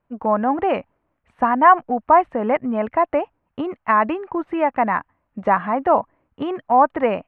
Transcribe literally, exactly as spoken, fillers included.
ᱜᱚᱱᱚᱝ ᱨᱮ ᱥᱟᱱᱟᱢ ᱩᱯᱟᱹᱭ ᱥᱮᱞᱮᱫ ᱧᱮᱞ ᱠᱟᱛᱮ ᱤᱧ ᱟᱹᱰᱤᱧ ᱠᱩᱥᱤ ᱟᱠᱟᱱᱟ, ᱡᱟᱦᱟᱸᱭ ᱫᱚ ᱤᱧ ᱚᱛ ᱨᱮ